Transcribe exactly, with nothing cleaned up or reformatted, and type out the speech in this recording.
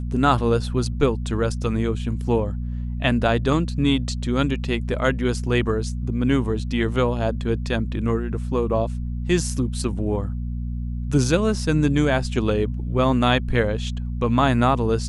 The Nautilus was built to rest on the ocean floor, and I don't need to undertake the arduous labors, the maneuvers d'Urville had to attempt in order to float off his sloops of war. The Zealous and the new Astrolabe well nigh perished, but my Nautilus